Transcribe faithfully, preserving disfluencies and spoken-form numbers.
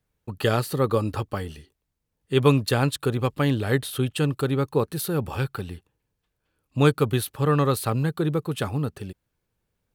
ମୁଁ ଗ୍ୟାସ୍‌ର ଗନ୍ଧ ପାଇଲି ଏବଂ ଯାଞ୍ଚ କରିବା ପାଇଁ ଲାଇଟ୍ ସୁଇଚ୍ ଅନ୍ କରିବାକୁ ଅତିଶୟ ଭୟ କଲି। ମୁଁ ଏକ ବିସ୍ଫୋରଣର ସାମ୍ନା କରିବାକୁ ଚାହୁଁ ନଥିଲି।